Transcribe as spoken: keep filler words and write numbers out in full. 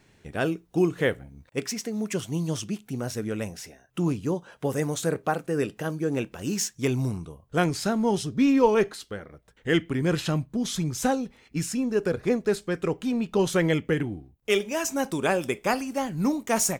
General Cool Heaven. Existen muchos niños víctimas de violencia. Tú y yo podemos ser parte del cambio en el país y el mundo. Lanzamos BioExpert, el primer shampoo sin sal y sin detergentes petroquímicos en el Perú. El gas natural de Cálida nunca se acaba.